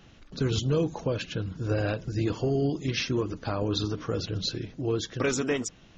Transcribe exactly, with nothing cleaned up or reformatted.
There's no question that the whole issue of the powers of the presidency was Президент